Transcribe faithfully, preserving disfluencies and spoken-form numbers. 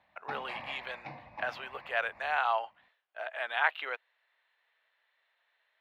really even as we look at it now, uh, an accurate